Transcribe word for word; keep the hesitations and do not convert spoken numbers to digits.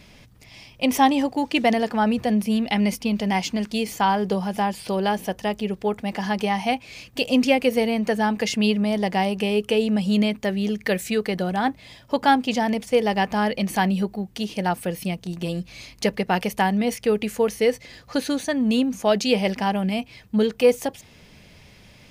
इंसानी हकूक़ की बैनुल अक़वामी तंजीम amnesty international की साल दो हज़ार सोलह सत्रह की रिपोर्ट में कहा गया है कि इंडिया के ज़ेर इंतज़ाम कश्मीर में लगाए गए कई महीने तवील कर्फ्यू के दौरान हुकाम की जानिब से लगातार इंसानी हकूक़ की खिलाफ वर्जियाँ की गईं, जबकि पाकिस्तान में सिक्योरिटी फोर्सेस खुसूसन नीम फ़ौजी एहलकारों ने मुल्क के सब